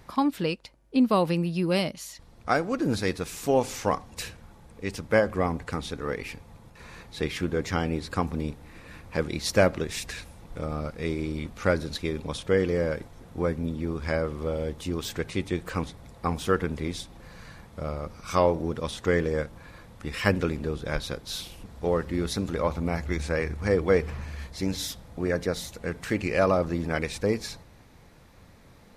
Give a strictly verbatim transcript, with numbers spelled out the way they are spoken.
conflict involving the U S. I wouldn't say it's a forefront. It's a background consideration. Say, should a Chinese company have established uh, a presence here in Australia when you have uh, geostrategic cons- uncertainties, uh, how would Australia be handling those assets? Or do you simply automatically say, hey, wait, since we are just a treaty ally of the United States,